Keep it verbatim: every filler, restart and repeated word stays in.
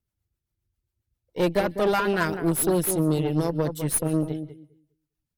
Ị gatụla n'ụsọ osimiri n'ụbọchị Sọnde?